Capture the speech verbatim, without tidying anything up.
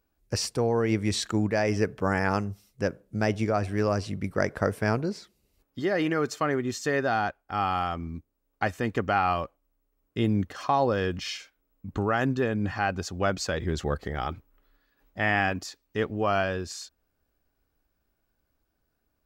a story of your school days at Brown that made you guys realize you'd be great co-founders? Yeah, you know, it's funny when you say that. Um, I think about in college, Brendan had this website he was working on, and it was